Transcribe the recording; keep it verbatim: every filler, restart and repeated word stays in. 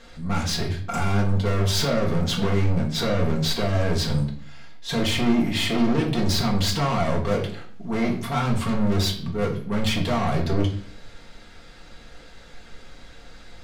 massive, and uh, servants' wing and servants' stairs, and so she she lived in some style. But we found from this that when she died there was